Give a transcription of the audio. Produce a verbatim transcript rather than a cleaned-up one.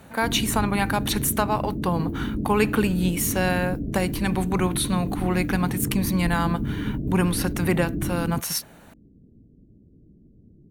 Jaká čísla nebo nějaká představa o tom, kolik lidí se teď nebo v budoucnu kvůli klimatickým změnám bude muset vydat na cestu?